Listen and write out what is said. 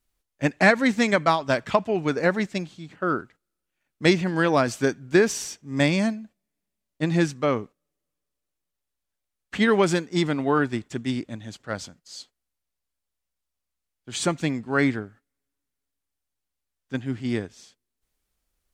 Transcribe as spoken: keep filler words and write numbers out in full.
And everything about that, coupled with everything he heard, made him realize that this man in his boat, Peter wasn't even worthy to be in his presence. There's something greater than who he is.